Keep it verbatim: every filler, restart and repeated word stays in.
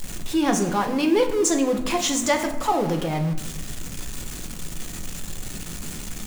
He hasn't got any mittens and he would catch his death of cold again.